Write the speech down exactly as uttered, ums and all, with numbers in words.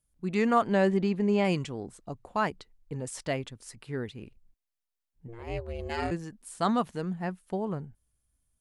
We do not know that even the angels are quite in a state of security. Nay, we know that some of them have fallen.